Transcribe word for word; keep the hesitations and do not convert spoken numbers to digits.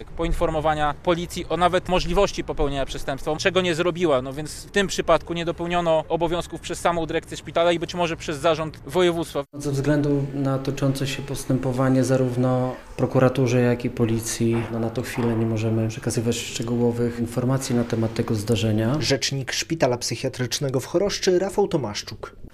poinformowania policji o nawet możliwości popełnienia przestępstwa, czego nie zrobiła, no więc w tym przypadku nie dopełniono obowiązków przez samą dyrekcję szpitala i być może przez zarząd województwa. Ze względu na toczące się postępowanie zarówno prokuraturze, jak i policji, no na tą chwilę nie możemy przekazywać szczegółowych informacji na temat tego zdarzenia. Rzecznik Szpitala Psychiatrycznego w Choroszczy Rafał Tomaszczuk.